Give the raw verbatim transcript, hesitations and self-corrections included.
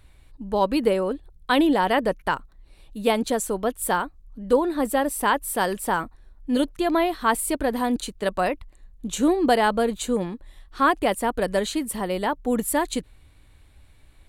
बॉबी देओल आणि लारा दत्ता यांच्यासोबतचा दोन हजार सात सालचा नृत्यमय हास्यप्रधान चित्रपट झूम बराबर झूम हा त्याचा प्रदर्शित झालेला पुढचा चित्रपट.